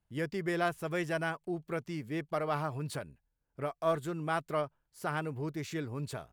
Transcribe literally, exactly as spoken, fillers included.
यतिबेला सबैजना ऊप्रति बेपरवाह हुन्छन् र अर्जुन मात्र सहानुभूतिशील हुन्छ।